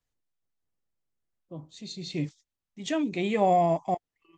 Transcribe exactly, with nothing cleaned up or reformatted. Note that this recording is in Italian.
Oh, sì, sì, sì. Diciamo che io ho